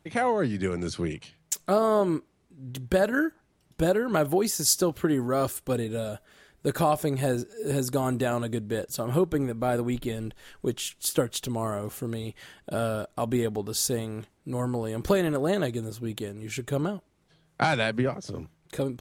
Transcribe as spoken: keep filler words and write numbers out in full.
Like, how are you doing this week? Um, better, better. My voice is still pretty rough, but it uh, the coughing has has gone down a good bit. So I'm hoping that by the weekend, which starts tomorrow for me, uh, I'll be able to sing normally. I'm playing in Atlanta again this weekend. You should come out. Ah, that'd be awesome. Come